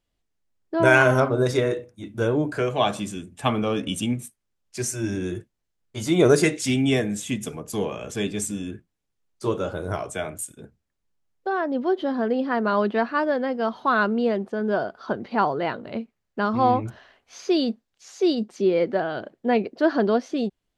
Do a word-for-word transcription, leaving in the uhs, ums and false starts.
对那他们啊，那些人物刻画，其实他们都已经就是已经有那些经验去怎么做了，所以就是做得很好这样子。对啊，你不觉得很厉害吗？我觉得他的那个画面真的很漂亮诶，然后嗯，细细节的那个，就很多细。